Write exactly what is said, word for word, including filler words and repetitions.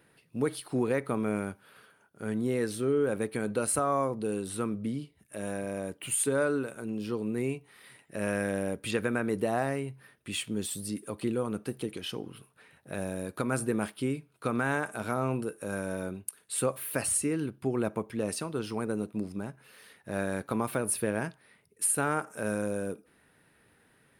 Moi qui courais comme un, un niaiseux avec un dossard de zombies, euh, tout seul, une journée, euh, puis j'avais ma médaille, puis je me suis dit, OK, là, on a peut-être quelque chose. Euh, comment se démarquer? Comment rendre euh, ça facile pour la population de se joindre à notre mouvement? Euh, comment faire différent? Sans... Euh,